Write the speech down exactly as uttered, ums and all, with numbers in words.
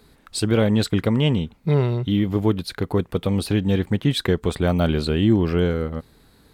собираю несколько мнений, mm-hmm. и выводится какое-то потом среднеарифметическое после анализа, и уже